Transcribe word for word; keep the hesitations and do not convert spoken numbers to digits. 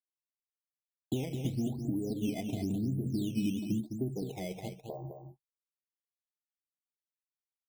Er besuchte die Akademie der Bildenden Künste bei Karl Kaplan.